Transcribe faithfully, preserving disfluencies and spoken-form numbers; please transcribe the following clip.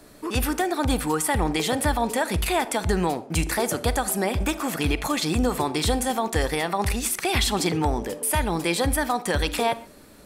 Il vous donne rendez-vous au Salon des Jeunes Inventeurs et Créateurs de Mons. Du treize au quatorze mai, découvrez les projets innovants des jeunes inventeurs et inventrices prêts à changer le monde. Salon des Jeunes Inventeurs et Créateurs...